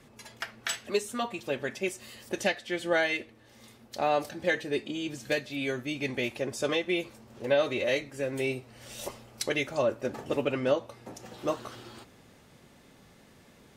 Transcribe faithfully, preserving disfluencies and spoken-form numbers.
I mean, smoky flavor. It tastes, the texture's right um, compared to the Eve's veggie or vegan bacon. So maybe, you know, the eggs and the, what do you call it, the little bit of milk? Milk?